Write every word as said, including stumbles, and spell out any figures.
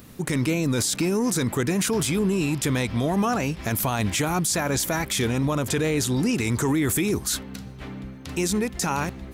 who can gain the skills and credentials you need to make more money and find job satisfaction in one of today's leading career fields. Isn't it time